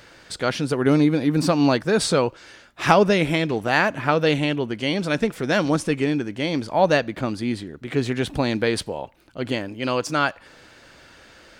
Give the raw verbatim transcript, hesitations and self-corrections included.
discussions that we're doing, even even something like this. So how they handle that, how they handle the games, and I think for them, once they get into the games, all that becomes easier because you're just playing baseball. Again, you know, it's not